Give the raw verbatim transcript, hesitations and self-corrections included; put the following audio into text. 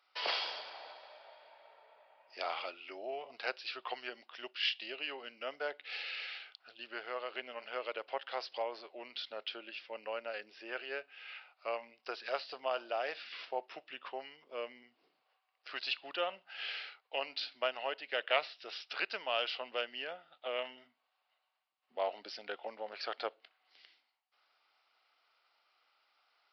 Ja, hallo und herzlich willkommen hier im Club Stereo in Nürnberg, liebe Hörerinnen und Hörer der Podcast-Brause und natürlich von Neuner in Serie. Ähm, das erste Mal live vor Publikum ähm, fühlt sich gut an und mein heutiger Gast, das dritte Mal schon bei mir, ähm, war auch ein bisschen der Grund, warum ich gesagt habe,